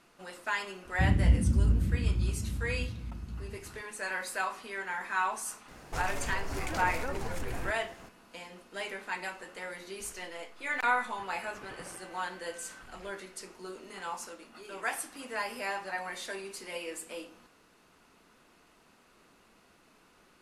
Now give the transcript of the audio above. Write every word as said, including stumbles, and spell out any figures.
With finding bread that is gluten-free and yeast-free, we've experienced that ourselves here in our house. A lot of times we buy gluten-free bread and later find out that there is yeast in it. Here in our home, my husband is the one that's allergic to gluten and also to yeast. The recipe that I have that I want to show you today is a